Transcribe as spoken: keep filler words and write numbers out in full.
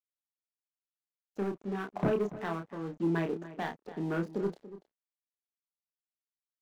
So it's not quite as powerful as you might expect, and most of the